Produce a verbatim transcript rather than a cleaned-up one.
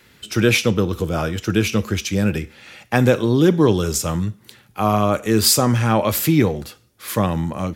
traditional biblical values, traditional Christianity, and that liberalism uh, is somehow afield from uh,